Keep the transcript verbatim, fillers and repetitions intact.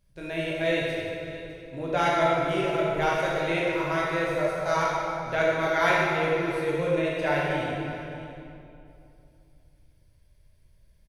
नहि अछि, मुदा गम्भीर अभ्यासक लेल अहाँकेँ सस्ता डगमगाइत नेबू सेहो नहि चाही।